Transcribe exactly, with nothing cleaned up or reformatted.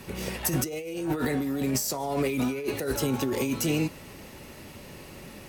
Today we're going to be reading Psalm eighty-eight, thirteen through eighteen.